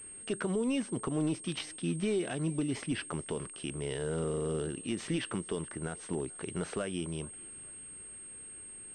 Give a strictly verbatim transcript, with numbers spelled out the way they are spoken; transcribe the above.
Коммунизм, коммунистические идеи, они были слишком тонкими, и слишком тонкой наслойкой, наслоением.